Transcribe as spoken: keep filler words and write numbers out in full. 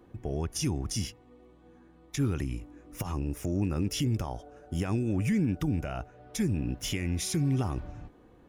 泊旧迹，这里仿佛能听到洋务运动的震天声浪，